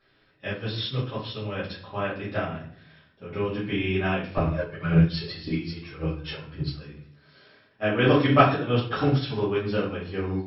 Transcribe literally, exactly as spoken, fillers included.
ever snuck off somewhere to quietly die, there would only be United fans everywhere and City's easy draw in the Champions League. Uh, we're looking back at the most comfortable wins, aren't we? You'll